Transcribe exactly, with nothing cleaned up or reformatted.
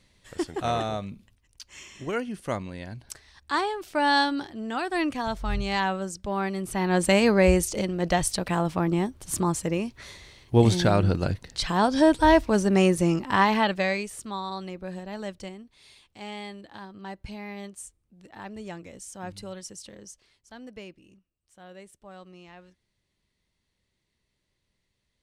That's incredible. Um, where are you from, Leanne? I am from Northern California. I was born in San Jose, raised in Modesto, California. It's a small city. What was and childhood like? Childhood life was amazing. I had a very small neighborhood I lived in. And um, my parents, I'm the youngest, so I have two older sisters. So I'm the baby. So they spoiled me. I was